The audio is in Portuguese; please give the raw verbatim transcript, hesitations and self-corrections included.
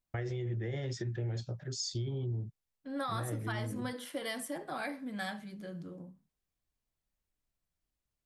mais em evidência, ele tem mais patrocínio, né? Nossa, faz Ele uma diferença enorme na vida do,